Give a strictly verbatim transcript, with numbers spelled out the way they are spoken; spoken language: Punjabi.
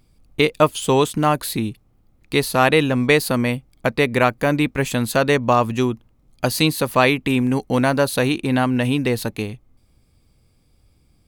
ਇਹ ਅਫ਼ਸੋਸਨਾਕ ਸੀ ਕਿ ਸਾਰੇ ਲੰਬੇ ਸਮੇਂ ਅਤੇ ਗ੍ਰਾਹਕਾਂ ਦੀ ਪ੍ਰਸ਼ੰਸਾ ਦੇ ਬਾਵਜੂਦ ਅਸੀਂ ਸਫ਼ਾਈ ਟੀਮ ਨੂੰ ਉਨ੍ਹਾਂ ਦਾ ਸਹੀ ਇਨਾਮ ਨਹੀਂ ਦੇ ਸਕੇ।